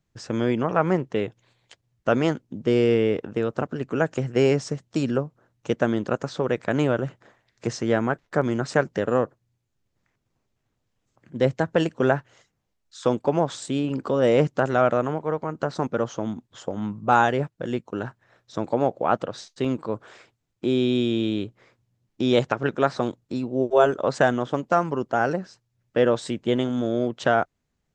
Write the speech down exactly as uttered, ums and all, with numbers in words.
Se me vino a la mente también de, de otra película que es de ese estilo, que también trata sobre caníbales, que se llama Camino hacia el terror. De estas películas son como cinco de estas, la verdad no me acuerdo cuántas son, pero son, son varias películas, son como cuatro o cinco. Y, y estas películas son igual, o sea, no son tan brutales, pero sí tienen mucha